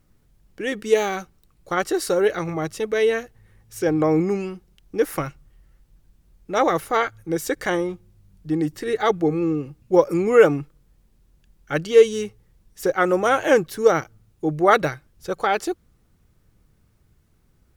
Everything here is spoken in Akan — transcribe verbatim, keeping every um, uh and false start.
Bere biara, Kwakye sɔre ahomakye bɛyɛ sɛ nnɔnnum ne fa, na wafa ne sekan de ne tiri abɔ mu wɔ nwuram. Adeɛ yi, sɛ anomaa antu a, obua da. Sɛ Kwakye